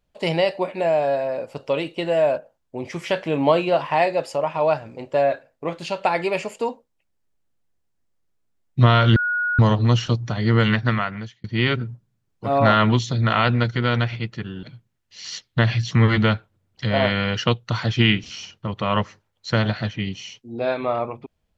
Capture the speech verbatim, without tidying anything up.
هناك واحنا في الطريق كده ونشوف شكل الميه حاجه بصراحه. وهم انت رحت شط عجيبه شفته؟ ما ما رحناش شط عجيبة لأن إحنا ما قعدناش كتير. وإحنا اه. بص إحنا قعدنا كده ناحية ال... ناحية اسمه إيه ده، اه. آه شط حشيش لو تعرفه، سهل حشيش. لا ما رحت.